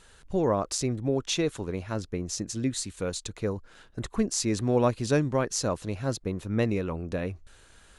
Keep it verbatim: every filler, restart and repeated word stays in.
Poor Art seemed more cheerful than he has been since Lucy first took ill, and Quincy is more like his own bright self than he has been for many a long day.